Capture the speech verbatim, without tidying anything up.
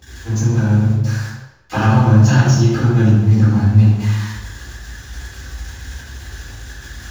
我真的达到了炸鸡各个领域的完美。